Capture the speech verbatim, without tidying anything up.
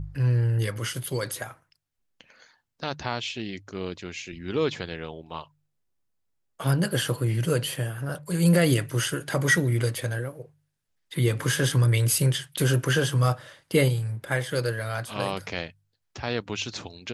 嗯，也不是作家。那他是一个就是娱乐圈的人物吗？啊，那个时候娱乐圈，那应该也不是，他不是娱乐圈的人物，就也不是什么明星之就是不是什么电影拍摄的人啊之类的。OK，他也不是从政。